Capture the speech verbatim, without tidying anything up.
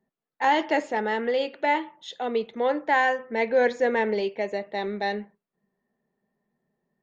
Elteszem emlékbe, s amit mondtál, megőrzöm emlékezetemben.